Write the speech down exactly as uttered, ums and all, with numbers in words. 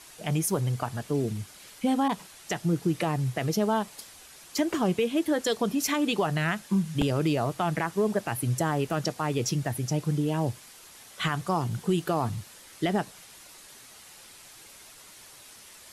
อันนี้ส่วนหนึ่งก่อนมาตูมพี่ว่าจับมือคุยกันแต่ไม่ใช่ว่าฉันถอยไปให้เธอเจอคนที่ใช่ดีกว่านะเดี๋ยวเดี๋ยวตอนรักร่วมกันตัดสินใจตอนจะไปอย่าชิงตัดสินใจคนเดียวถามก่อนคุยก่อนและแบบ